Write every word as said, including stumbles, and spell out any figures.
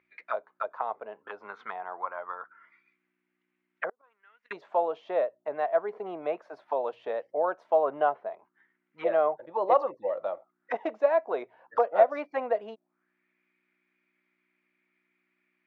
a, a competent businessman or whatever, everybody knows that he's full of shit and that everything he makes is full of shit or it's full of nothing. You yeah. know, and people love him for it though. Exactly, it's but nuts. Everything that he